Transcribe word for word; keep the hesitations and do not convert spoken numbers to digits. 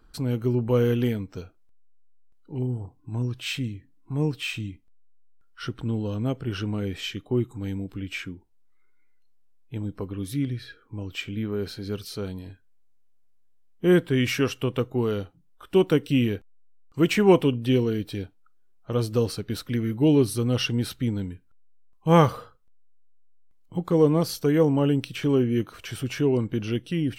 голубая лента. «О, молчи, молчи», — шепнула она, прижимаясь щекой к моему плечу. И мы погрузились в молчаливое созерцание. «Это еще что такое? Кто такие? Вы чего тут делаете?» — раздался пескливый голос за нашими спинами. «Ах!» Около нас стоял маленький человек в чесучевом пиджаке и в